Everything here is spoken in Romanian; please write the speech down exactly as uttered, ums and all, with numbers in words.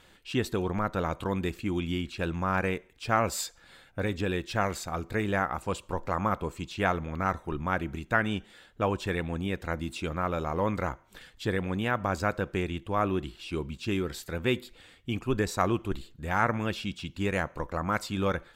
și este urmată la tron de fiul ei cel mare, Charles. Regele Charles al treilea a fost proclamat oficial monarhul Marii Britanii la o ceremonie tradițională la Londra. Ceremonia, bazată pe ritualuri și obiceiuri străvechi, include saluturi de armă și citirea proclamațiilor